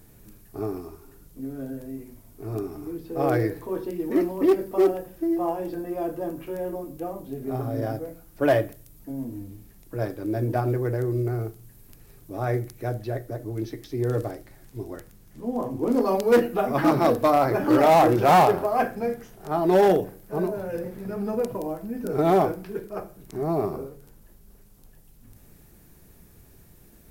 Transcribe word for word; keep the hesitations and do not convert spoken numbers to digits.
Of course, he were mostly pies, and he had them trail hunt dogs, if you remember. Yeah, Fred. Mm. Fred, and then down they were down, uh, well, I got Jack that going sixty year back, more. Oh, I'm going a long way back. Oh, by grand, ah. Next. I know, I know. Uh, you know, another fortnight. Ah. Ah.